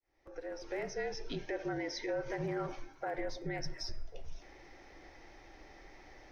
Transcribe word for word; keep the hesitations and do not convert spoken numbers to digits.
Tres veces y permaneció detenido varios meses.